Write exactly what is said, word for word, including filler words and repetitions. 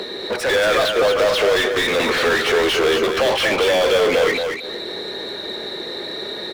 Yeah, that's why, that's why he's been number three choice, really. But Potts and Gallardo, no.